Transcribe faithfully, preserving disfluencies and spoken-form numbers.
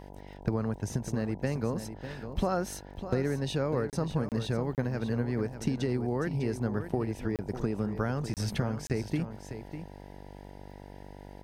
the one with the Cincinnati Bengals. Plus, later in the show, or at some point in the show, we're going to have an interview with T J Ward. He is number forty-three of the Cleveland Browns. He's a strong safety.